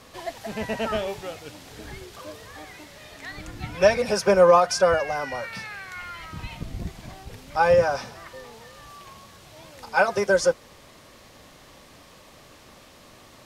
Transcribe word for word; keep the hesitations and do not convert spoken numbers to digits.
Oh, brother. Megan has been a rock star at Landmark. I, uh, I don't think there's a